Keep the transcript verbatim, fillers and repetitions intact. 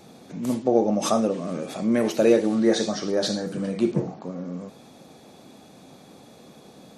un poco como Jandro, a mí me gustaría que un día se consolidase en el primer equipo.